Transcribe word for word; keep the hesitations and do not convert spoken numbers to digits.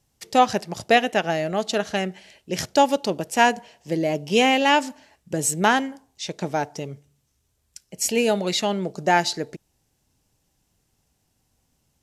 לפתוח את מחברת הרעיונות שלכם, לכתוב אותו בצד ולהגיע אליו בזמן שקבעתם. אצלי יום ראשון מוקדש לפ...